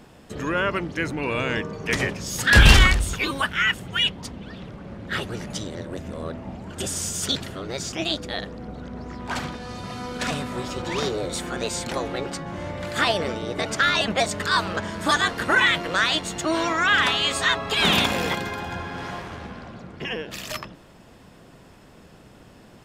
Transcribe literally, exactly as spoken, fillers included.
Grabbing dismal eye, dig it. Silence, you half-wit! I will deal with your deceitfulness later. I have waited years for this moment. Finally, the time has come for the Cragmites to rise again!